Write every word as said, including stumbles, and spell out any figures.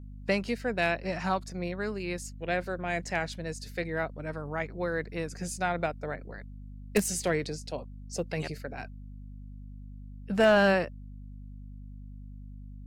Thank you for that. It helped me release whatever my attachment is to figure out whatever right word is, because it's not about the right word. It's the story you just told. So thank yep. you for that. The